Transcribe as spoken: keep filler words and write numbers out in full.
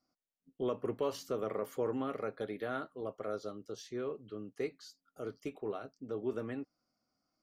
La proposta de reforma requerirà la presentació d'un text articulat degudament.